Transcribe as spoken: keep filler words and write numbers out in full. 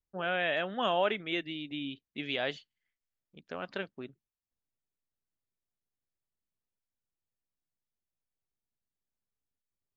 É, é uma hora e meia de, de, de viagem. Então é tranquilo.